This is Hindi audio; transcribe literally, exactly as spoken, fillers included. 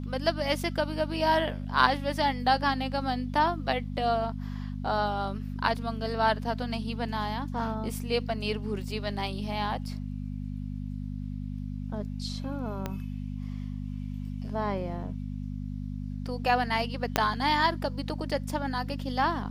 मतलब ऐसे कभी कभी यार, आज वैसे अंडा खाने का मन था बट आज मंगलवार था तो नहीं बनाया। हाँ। इसलिए पनीर भुर्जी बनाई है आज। अच्छा, वाह यार। तू क्या बनाएगी बताना यार, कभी तो कुछ अच्छा बना के खिला।